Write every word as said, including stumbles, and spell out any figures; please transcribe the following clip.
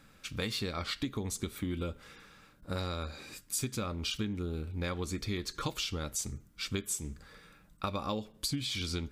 Schwäche, Erstickungsgefühle, äh, Zittern, Schwindel, Nervosität, Kopfschmerzen, Schwitzen, aber auch psychische Symptome